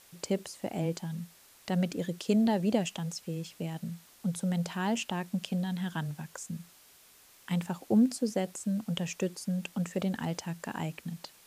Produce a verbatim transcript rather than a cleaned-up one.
Tipps für Eltern, damit ihre Kinder widerstandsfähig werden und zu mental starken Kindern heranwachsen. Einfach umzusetzen, unterstützend und für den Alltag geeignet.